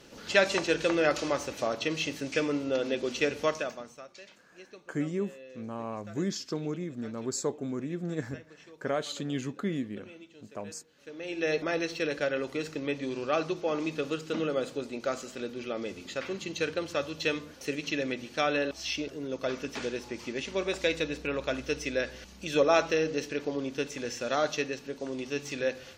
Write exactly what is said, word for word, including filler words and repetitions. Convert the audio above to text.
Ceea ce încercăm noi acum să facem și suntem în negocieri foarte avansate. Київ на вищому рівні, на високому рівні, краще, ніж у Києві. Там... Femeile, mai ales cele care locuiesc în mediul rural, după o anumită vârstă nu le mai scoți din casă să le duci la medic. Și atunci încercăm să aducem serviciile medicale și în localitățile respective. Și vorbesc aici despre localitățile izolate, despre comunitățile sărace, despre comunitățile